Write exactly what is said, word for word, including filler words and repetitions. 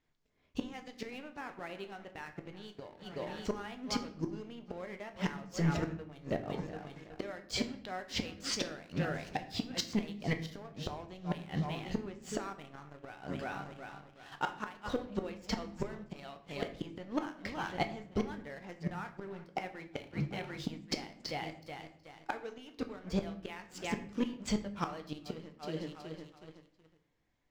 He has a dream about riding on the back of an eagle, eagle flying to a gloomy, boarded-up house and through the window. There are two dark shapes stirring, a huge snake and a short, balding man, man who is sobbing on the rug. A high, cold voice tells Wormtail that he's in luck, and his blunder has not ruined everything. Every he's dead, dead, dead, dead. A relieved Wormtail gasps and pleads his apology to his to his to his.